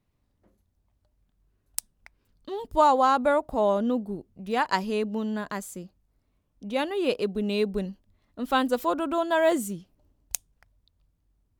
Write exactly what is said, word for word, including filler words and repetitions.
Mpo a wɔabere kɔɔ no gu dua ahabun no ase. Dua no yɛ ebunebun. Mfantefo dodow nara zi.